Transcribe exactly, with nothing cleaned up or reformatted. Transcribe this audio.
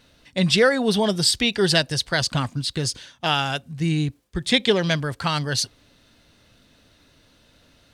And Jerry was one of the speakers at this press conference because uh, the particular member of Congress